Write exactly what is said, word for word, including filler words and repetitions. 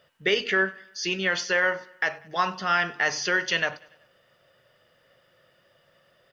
Baker, Senior served at one time as Surgeon at